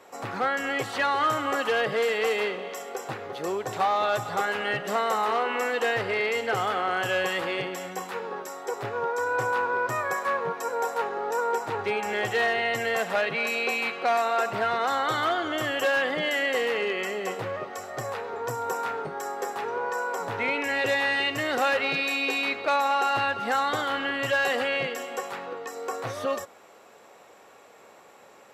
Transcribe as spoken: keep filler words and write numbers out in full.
घनश्याम रहे झूठा धन धाम रहे ना रहे। दिन रैन हरि का ध्यान रहे, दिन रैन हरि का ध्यान रहे। सुख